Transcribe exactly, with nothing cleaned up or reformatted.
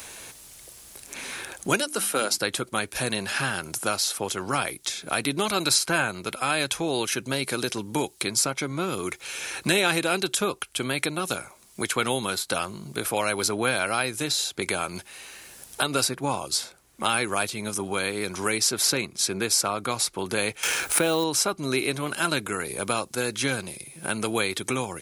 When at the first I took my pen in hand thus for to write, I did not understand that I at all should make a little book in such a mode. Nay, I had undertook to make another, which when almost done, before I was aware, I this begun. And thus it was. I, writing of the way and race of saints in this our gospel day, fell suddenly into an allegory about their journey and the way to glory.